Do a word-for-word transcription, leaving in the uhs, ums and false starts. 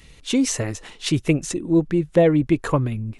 She says she thinks it will be very becoming.